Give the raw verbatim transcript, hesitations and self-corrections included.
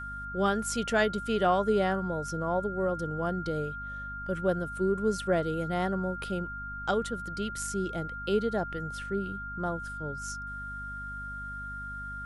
Once he tried to feed all the animals in all the world in one day, but when the food was ready, an animal came out of the deep sea and ate it up in three mouthfuls.